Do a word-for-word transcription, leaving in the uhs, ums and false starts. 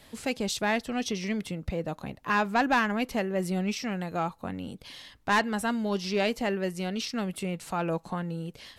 کشورتون رو چجوری میتونید پیدا کنید؟ اول برنامه تلویزیونیشون رو نگاه کنید، بعد مثلا مجریای تلویزیونیشون رو میتونید فالو کنید